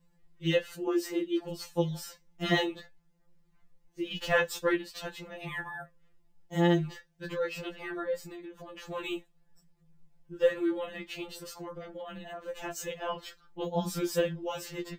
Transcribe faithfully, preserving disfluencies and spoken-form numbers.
If was hit equals false, and the cat sprite is touching the hammer, and the direction of the hammer is negative one twenty, then we want to change the score by one and have the cat say ouch. We'll also say was hit